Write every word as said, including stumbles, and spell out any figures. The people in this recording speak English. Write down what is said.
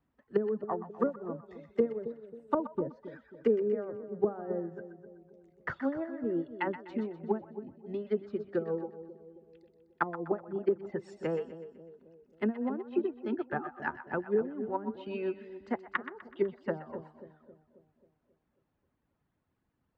There was a rhythm. There was focus. There was clarity as to what needed to go or what needed to stay. And I want you to think about that. I really want you to ask yourself,